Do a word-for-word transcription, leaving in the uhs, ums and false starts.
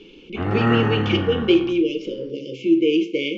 we we we kept one baby right for like a few days there